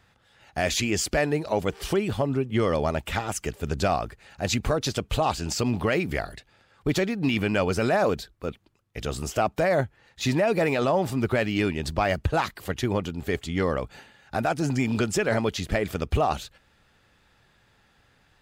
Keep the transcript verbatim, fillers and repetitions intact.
Uh, she is spending over three hundred euro on a casket for the dog, and she purchased a plot in some graveyard, which I didn't even know was allowed. But it doesn't stop there. She's now getting a loan from the credit union to buy a plaque for two hundred fifty euro, and that doesn't even consider how much she's paid for the plot.